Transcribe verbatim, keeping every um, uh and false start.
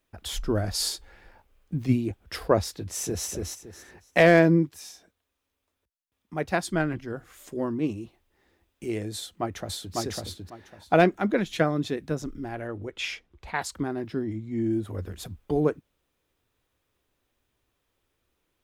stress the trusted system. And my task manager for me is my trusted my system. Trusted, my trusted. And I'm, I'm going to challenge it. It doesn't matter which task manager you use, whether it's a bullet